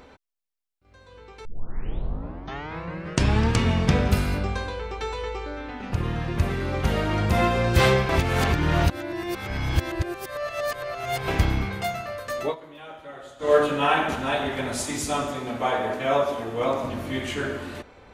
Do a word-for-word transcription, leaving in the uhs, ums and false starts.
Welcome you out to our store tonight. Tonight you're going to see something about your health, your wealth, and your future.